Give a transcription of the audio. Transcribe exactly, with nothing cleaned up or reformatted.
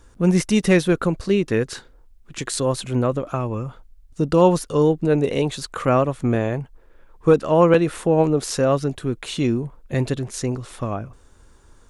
When these details were completed, which exhausted another hour, the door was opened and the anxious crowd of men, who had already formed themselves into a queue, entered in single file.